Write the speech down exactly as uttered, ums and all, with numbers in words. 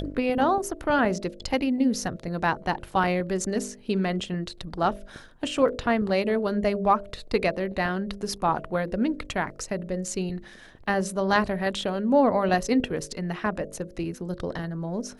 Be at all surprised if Teddy knew something about that fire business, he mentioned to Bluff a short time later when they walked together down to the spot where the mink tracks had been seen, as the latter had shown more or less interest in the habits of these little animals.